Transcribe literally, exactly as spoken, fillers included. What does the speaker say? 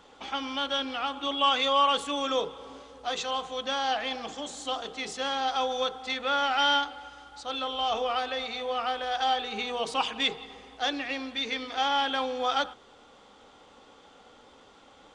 محمدًا عبد الله ورسوله أشرف داع خص ائتساء واتباعا صلى الله عليه وعلى آله وصحبه أنعم بهم آلا وأكرم